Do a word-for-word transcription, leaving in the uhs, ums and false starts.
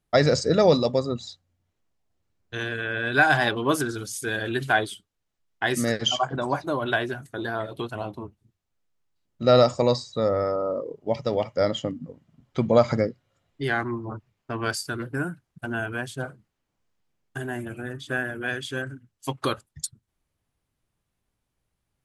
عايز اسئله ولا بازلز؟ آه لا، هيبقى بازلز بس آه، اللي انت عايزه. عايز تخليها ماشي. واحدة واحدة ولا عايزها تخليها توتال على طول؟ لا لا خلاص، آه، واحده واحده يعني عشان تبقى رايحه جايه. يا عم طب استنى كده. انا يا باشا، انا يا باشا يا باشا فكرت.